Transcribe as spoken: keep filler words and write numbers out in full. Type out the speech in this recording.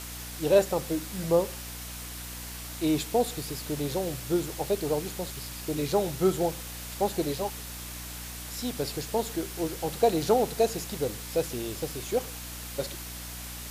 il reste un peu humain. Et je pense que c'est ce que les gens ont besoin. En fait, aujourd'hui, je pense que c'est ce que les gens ont besoin. Je pense que les gens... Si, parce que je pense que... En tout cas, les gens, en tout cas, c'est ce qu'ils veulent. Ça, c'est ça, c'est sûr. Parce que